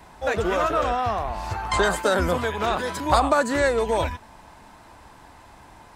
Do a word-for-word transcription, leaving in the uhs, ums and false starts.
어, 좋아, 제 스타일로. 반바지에 요거.